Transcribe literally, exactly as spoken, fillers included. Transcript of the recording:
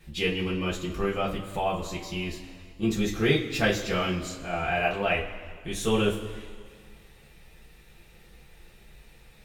genuine most improved, I think five or six years into his career. Chase Jones uh, at Adelaide, who's sort of